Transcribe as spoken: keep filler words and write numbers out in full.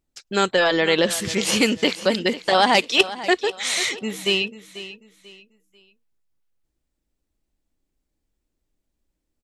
No te valoré lo suficiente cuando estabas aquí. Sí.